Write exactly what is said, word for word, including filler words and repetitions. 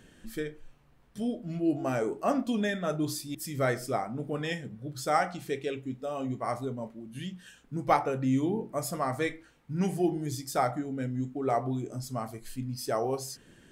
Fait pour moment yo, en tourner dans dossier T-Vice là, nous connaissons groupe ça qui fait quelque temps yo pas vraiment produit, nous partons yo ensemble avec nouveau musique ça que yo même yo collaboré ensemble avec Felicia Ross.